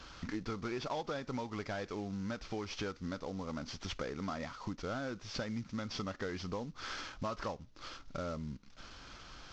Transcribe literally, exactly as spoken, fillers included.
Er is altijd de mogelijkheid om met voice chat met andere mensen te spelen. Maar ja, goed, hè, het zijn niet mensen naar keuze dan. Maar het kan. Um,